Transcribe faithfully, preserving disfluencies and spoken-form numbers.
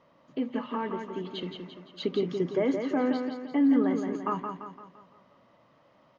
is the hardest teacher. She gives the test first and the lesson after.